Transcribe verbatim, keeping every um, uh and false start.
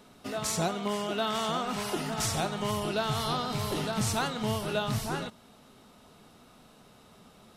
سلمولا سلمولا سلمولا